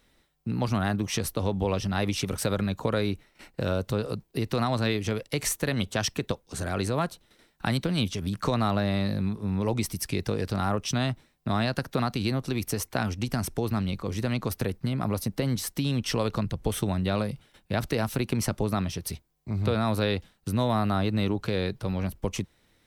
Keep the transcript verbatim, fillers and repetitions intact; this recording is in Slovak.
Možno najdlhšia z toho bola, že najvyšší vrch Severnej Korei. To, je to naozaj že extrémne ťažké to zrealizovať. Ani to nie je že výkon, ale logisticky je to, je to náročné. No a ja takto na tých jednotlivých cestách vždy tam spoznám niekoho, vždy tam niekoho stretnem a vlastne ten s tým človekom to posúvam ďalej. Ja v tej Afrike my sa poznáme všetci. Uh-huh. To je naozaj znova na jednej ruke, to môžem spočiť.